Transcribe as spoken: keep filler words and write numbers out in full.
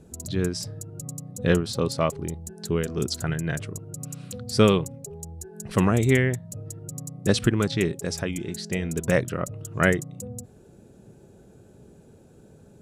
just ever so softly to where it looks kind of natural. So from right here, that's pretty much it. That's how you extend the backdrop, right?